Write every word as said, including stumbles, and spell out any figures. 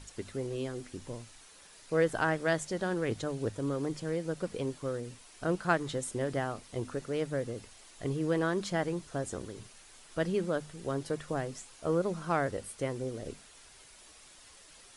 between the young people, for his eye rested on Rachel with a momentary look of inquiry, unconscious no doubt, and quickly averted, and he went on chatting pleasantly. But he looked, once or twice, a little hard at Stanley Lake.